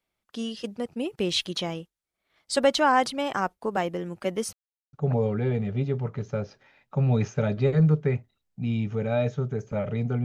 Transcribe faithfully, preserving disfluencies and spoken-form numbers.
की खिदमत में पेश की जाए। सो बच्चों, आज मैं आपको Bible मुकद्दस como doble beneficio porque estás como distrayéndote y fuera de eso te estás riendo al